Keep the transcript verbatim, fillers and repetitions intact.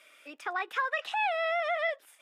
Wait till I tell the kids!